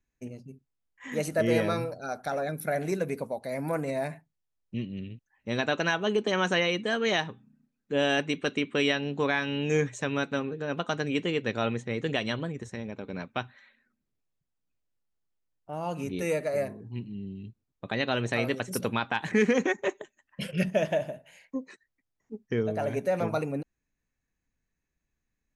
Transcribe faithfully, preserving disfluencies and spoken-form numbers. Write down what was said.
Iya sih. Iya sih, tapi emang Iya. eh, kalau yang friendly lebih ke Pokemon ya. Mm-mm. Ya nggak tahu kenapa gitu ya mas saya itu apa ya ke tipe-tipe yang kurang ngeh sama tem- apa konten gitu gitu. Kalau misalnya itu nggak nyaman gitu saya nggak tahu kenapa Oh gitu ya gitu. kak ya. Mm-mm. Makanya kalau misalnya Kalau itu gitu pasti tutup mata. kalau Tuh, gitu emang tuh. paling bener